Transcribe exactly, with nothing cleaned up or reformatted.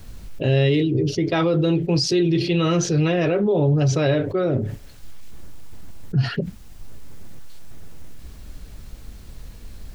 É, ele ficava dando conselho de finanças, né? Era bom nessa época.